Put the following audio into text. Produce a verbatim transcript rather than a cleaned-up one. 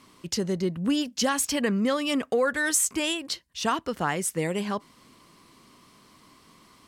To the did we just hit a million orders stage? Shopify's there to help